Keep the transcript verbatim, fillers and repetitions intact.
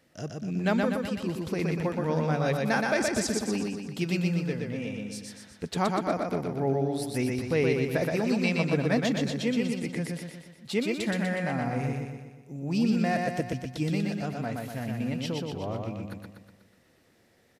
A number of people who played an important role in my life, not by specifically giving me their names, but talk about the roles they played. In fact, the only name I'm going to mention is Jimmy's, because Jimmy Turner and I, we met at the beginning of my financial blogging